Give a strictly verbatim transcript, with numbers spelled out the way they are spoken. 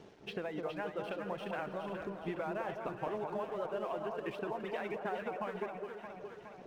و ایرانی از داشتن ماشین ارزان رو تو بی‌بهره هستن. حالا حکومت با دادن آدرس اشتباه میگه اگه تعرفه پایین